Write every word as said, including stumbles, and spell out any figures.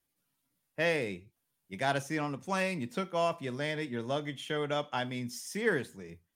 Hey, you got to see it on the plane. You took off, you landed, your luggage showed up. I mean, seriously,